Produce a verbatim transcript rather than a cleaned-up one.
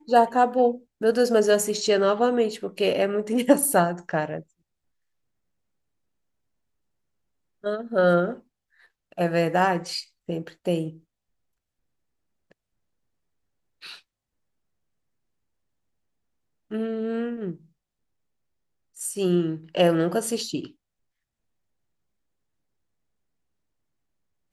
Já acabou. Meu Deus, mas eu assistia novamente, porque é muito engraçado, cara. Aham, é verdade? Sempre tem. Hum, sim, é, eu nunca assisti.